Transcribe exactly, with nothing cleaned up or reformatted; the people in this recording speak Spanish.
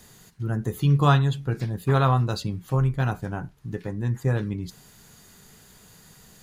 Durante cinco años perteneció a la Banda Sinfónica Nacional, dependencia del Ministerio.